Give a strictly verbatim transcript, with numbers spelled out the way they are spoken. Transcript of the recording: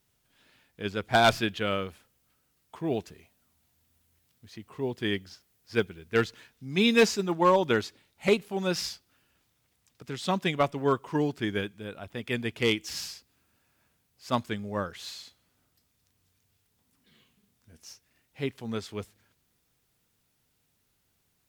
is a passage of cruelty. We see cruelty exhibited. There's meanness in the world, there's hatefulness, but there's something about the word cruelty that, that I think indicates something worse. It's hatefulness with